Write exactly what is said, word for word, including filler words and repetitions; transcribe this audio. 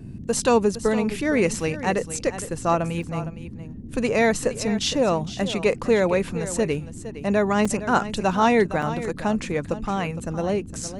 The stove is burning furiously, and it sticks this autumn evening, for the air sets in chill as you get clear away from the city, and are rising up to the higher ground of the country of the pines and the lakes.